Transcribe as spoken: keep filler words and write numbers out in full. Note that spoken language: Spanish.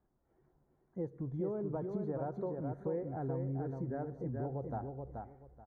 Estudió el bachillerato y fue a la universidad en Bogotá.